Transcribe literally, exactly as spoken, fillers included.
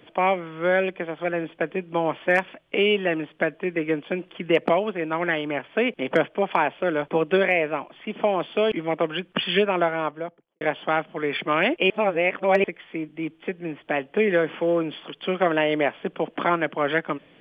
sports veulent que ce soit la municipalité de Bon-Cerf et la municipalité d'Higginson qui déposent et non la M R C. Mais ils peuvent pas faire ça là, pour deux raisons. S'ils font ça, ils vont être obligés de piger dans leur enveloppe qu'ils reçoivent pour les chemins. Et ça veut dire que c'est des petites municipalités. Là, il faut une structure comme la M R C pour prendre un projet comme ça.